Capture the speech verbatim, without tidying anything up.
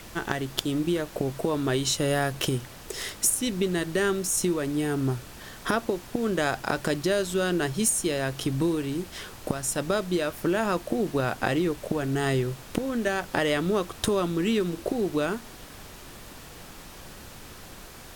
alikimbia kuokoa maisha yake. Si binadamu, si wanyama. Hapo punda akajazwa na hisia ya kiburi kwa sababu ya furaha kubwa aliyokuwa nayo. Punda aliamua kutoa mlio mkubwa